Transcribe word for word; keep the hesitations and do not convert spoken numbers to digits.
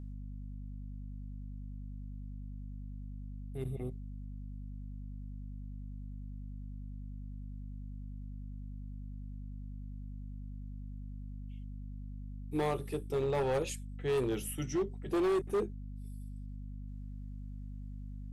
Hı hı. Marketten lavaş, peynir, sucuk. Bir de neydi?